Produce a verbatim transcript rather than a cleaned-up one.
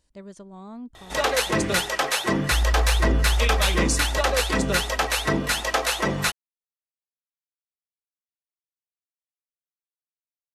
There was a long pause.